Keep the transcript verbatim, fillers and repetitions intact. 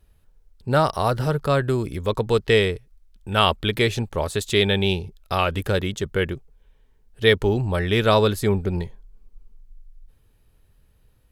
నా ఆధార్ కార్డు ఇవ్వకపోతే, నా అప్లికేషన్ ప్రాసెస్ చేయనని ఆ అధికారి చెప్పాడు. రేపు మళ్ళీ రావలసి ఉంటుంది.